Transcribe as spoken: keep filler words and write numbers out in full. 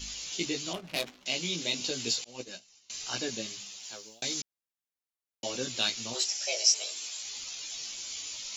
he did not have any mental disorder other than heroin disorder diagnosed previously.